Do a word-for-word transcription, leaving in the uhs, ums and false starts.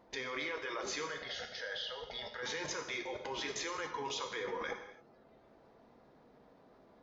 Teoria dell'azione di successo in presenza di opposizione consapevole.